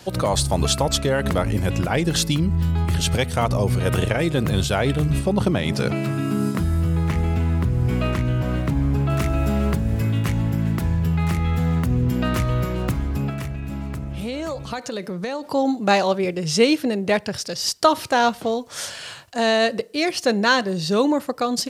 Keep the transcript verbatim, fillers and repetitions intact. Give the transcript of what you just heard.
Podcast van de Stadskerk waarin het leidersteam in gesprek gaat over het rijden en zeilen van de gemeente. Heel hartelijk welkom bij alweer de zevenendertigste staftafel. Uh, de eerste na de zomervakantie.